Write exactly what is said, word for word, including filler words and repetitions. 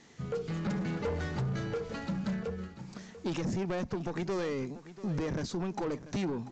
Y que sirva esto un poquito de, de resumen colectivo